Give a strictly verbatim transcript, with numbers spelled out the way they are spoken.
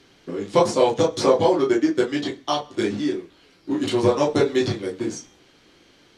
In fact, Sao Paulo, they did the meeting up the hill. It was an open meeting like this.